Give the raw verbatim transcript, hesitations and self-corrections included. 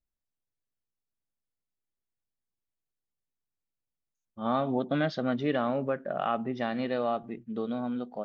हाँ वो तो मैं समझ ही रहा हूँ, बट आप भी जान ही रहे हो, आप भी दोनों हम लोग